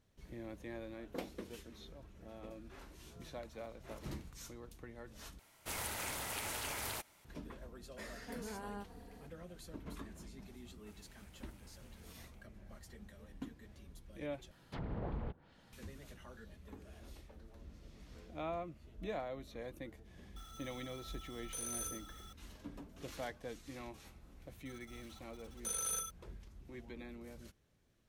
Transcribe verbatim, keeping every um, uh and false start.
You know, at the end of the night, that's the difference. So, um, besides that, I thought we, we worked pretty hard. A result like this, like, under other circumstances, you could easily just kind of chalk this up to a couple of bucks didn't go into good teams playing. Yeah. Did they make it harder to do that? Um, yeah, I would say. I think, you know, we know the situation. And I think the fact that, you know, a few of the games now that we've we've been in, we haven't